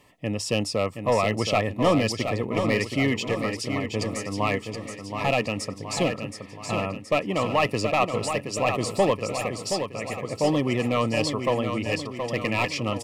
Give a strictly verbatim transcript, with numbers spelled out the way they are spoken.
in the sense of, oh, I wish I had known this because it would have made a huge difference in my business and life had I done something sooner. Um, but, you know, life is about those things. Life is full of those things. Like if, if only we had known this, or if only we had taken action on